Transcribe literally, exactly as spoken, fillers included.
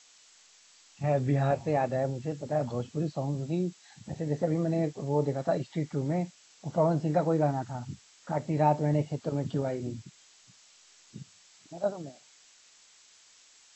है बिहार से याद आया मुझे, पता है भोजपुरी सॉन्ग भी ऐसे, जैसे अभी मैंने वो देखा था स्ट्रीट टू में, वो पवन सिंह का कोई गाना था, काटी रात मैंने खेतों में क्यों आई नहीं, सुना था तुमने?